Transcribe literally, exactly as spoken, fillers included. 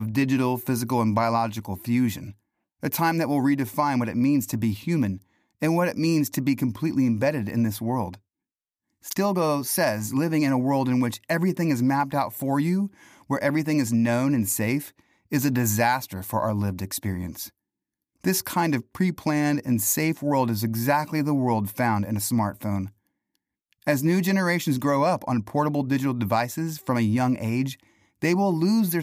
of digital, physical, and biological fusion, a time that will redefine what it means to be human and what it means to be completely embedded in this world. Stilgoe says living in a world in which everything is mapped out for you, where everything is known and safe, is a disaster for our lived experience. This kind of pre-planned and safe world is exactly the world found in a smartphone. As new generations grow up on portable digital devices from a young age, they will lose their